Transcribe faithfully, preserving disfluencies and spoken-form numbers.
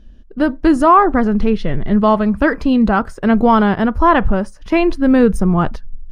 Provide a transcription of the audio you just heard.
The bizarre presentation, involving thirteen ducks, an iguana, and a platypus, changed the mood somewhat.